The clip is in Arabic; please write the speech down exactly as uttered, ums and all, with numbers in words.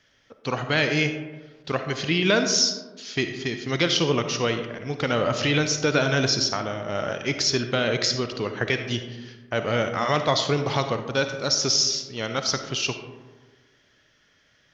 تروح بقى ايه، تروح مفريلانس في في في مجال شغلك شويه. يعني ممكن ابقى فريلانس داتا اناليسيس على اكسل بقى اكسبرت والحاجات دي. هيبقى عملت عصفورين بحجر، بدات تاسس يعني نفسك في الشغل.